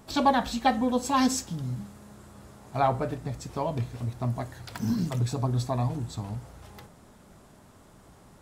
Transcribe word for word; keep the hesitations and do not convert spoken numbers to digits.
třeba například byl docela hezký. Ale já opět teď nechci to, abych, abych tam pak, abych se pak dostal nahoru, co?